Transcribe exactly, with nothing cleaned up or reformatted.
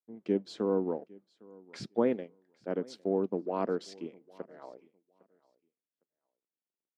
gives her a role, explaining that it's for the water skiing finale.